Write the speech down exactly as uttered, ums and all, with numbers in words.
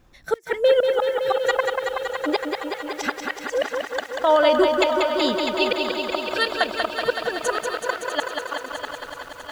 คือฉันไม่รู้โตเลยดูเด็กๆเพื่อน